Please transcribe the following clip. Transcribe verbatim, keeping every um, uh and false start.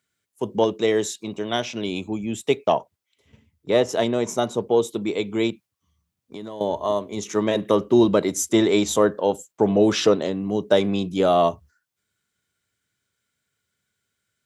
football players internationally who use TikTok. Yes, I know it's not supposed to be a great, you know, um, instrumental tool, but it's still a sort of promotion and multimedia